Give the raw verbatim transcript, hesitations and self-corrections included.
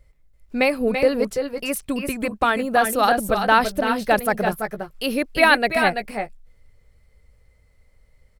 ਮੈਂ ਹੋਟਲ ਵਿੱਚ ਇਸ ਟੂਟੀ ਦੇ ਪਾਣੀ ਦਾ ਸੁਆਦ ਬਰਦਾਸ਼ਤ ਨਹੀਂ ਕਰ ਸਕਦਾ, ਇਹ ਭਿਆਨਕ ਹੈ।